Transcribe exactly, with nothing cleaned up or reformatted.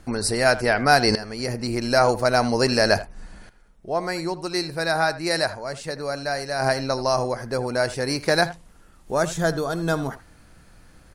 من سيئات أعمالنا من يهده الله فلا مضل له ومن يضلل فلا هادي له وأشهد أن لا إله إلا الله وحده لا شريك له وأشهد أن محمدا